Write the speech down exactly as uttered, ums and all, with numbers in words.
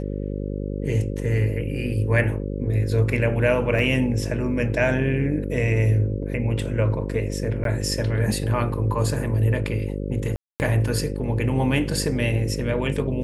Este, y bueno, me- yo que he laburado por ahí en salud mental, eh, hay muchos locos que se, ra- se relacionaban con cosas de manera que ni te explicas. Entonces, como que en un momento se me, se me ha vuelto como